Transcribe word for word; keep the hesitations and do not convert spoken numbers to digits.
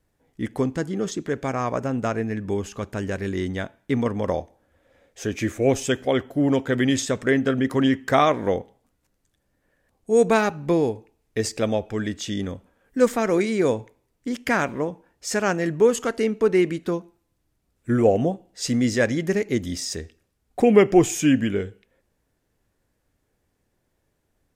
Il contadino si preparava ad andare nel bosco a tagliare legna e mormorò: «Se ci fosse qualcuno che venisse a prendermi con il carro!» «Oh babbo!» esclamò Pollicino, «lo farò io! Il carro sarà nel bosco a tempo debito!» L'uomo si mise a ridere e disse: «Com'è possibile?»